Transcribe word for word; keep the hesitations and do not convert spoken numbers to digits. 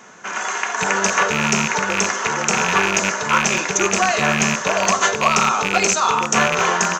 I need two players for uh, face-off.